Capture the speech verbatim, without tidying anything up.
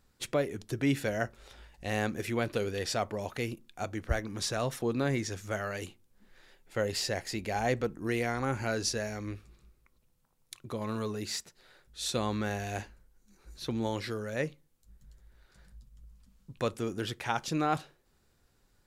But to be fair, um, if you went out with ASAP Rocky, I'd be pregnant myself, wouldn't I? He's a very, very sexy guy. But Rihanna has um, gone and released some uh, some lingerie. But the, there's a catch in that.